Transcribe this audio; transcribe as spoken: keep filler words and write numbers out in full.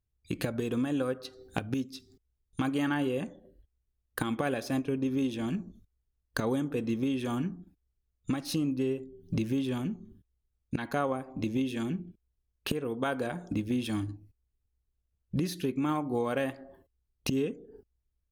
I kabedo me loc abic ma gin aye Kampala Central Division, Kawempe Division, Makindye Division, Nakawa Division, Kirubaga Division. District ma ogure tye